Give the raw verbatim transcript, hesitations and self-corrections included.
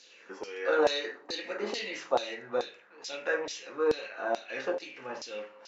Alright, teleportation is fine, but sometimes apa, uh, I also think to myself